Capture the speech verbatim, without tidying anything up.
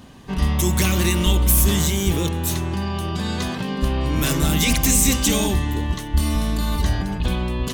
Tog aldrig något för givet, men han gick till sitt jobb